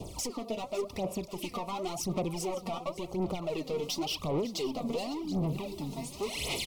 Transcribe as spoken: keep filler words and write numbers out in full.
Psychoterapeutka certyfikowana, superwizorka, opiekunka merytoryczna szkoły. Dzień dobry. Dzień dobry, witam Państwa.